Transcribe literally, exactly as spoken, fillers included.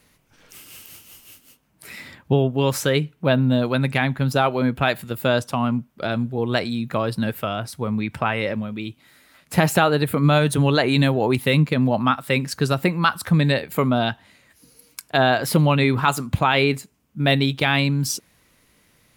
Well, we'll see when the when the game comes out. When we play it for the first time, um, we'll let you guys know first when we play it and when we test out the different modes, and we'll let you know what we think and what Matt thinks. Because I think Matt's coming at it from a uh, someone who hasn't played many games.